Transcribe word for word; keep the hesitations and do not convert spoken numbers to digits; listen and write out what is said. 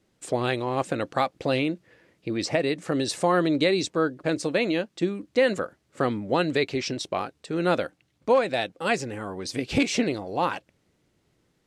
Flying off in a prop plane, he was headed from his farm in Gettysburg, Pennsylvania, to Denver, from one vacation spot to another. Boy, that Eisenhower was vacationing a lot.